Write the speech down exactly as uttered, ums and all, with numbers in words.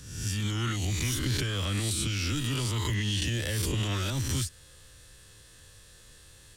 Zino, le groupe Mousquetaires, annonce jeudi dans un communiqué être dans l'impossibilité